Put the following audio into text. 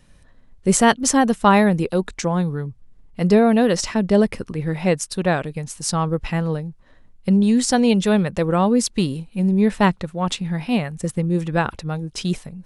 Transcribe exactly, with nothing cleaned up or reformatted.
They sat beside the fire in the oak drawing-room, and Darrow noticed how delicately her head stood out against the somber paneling, and mused on the enjoyment there would always be in the mere fact of watching her hands as they moved about among the tea things.